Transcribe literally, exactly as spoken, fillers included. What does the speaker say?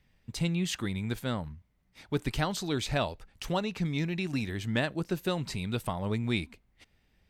Continue screening the film. With the counselor's help, twenty community leaders met with the film team the following week.